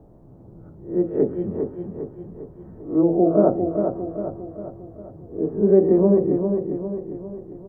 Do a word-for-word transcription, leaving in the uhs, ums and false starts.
横からすべての